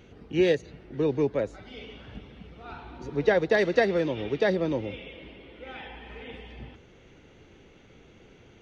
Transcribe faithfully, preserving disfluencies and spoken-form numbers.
Есть. Был, был пес. Вытягивай, вытягивай, вытягивай ногу. Вытягивай ногу.